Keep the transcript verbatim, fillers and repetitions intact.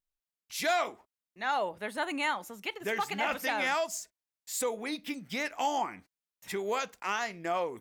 Joe! No, there's nothing else. Let's get to this there's fucking episode. There's nothing else? So we can get on to what I know.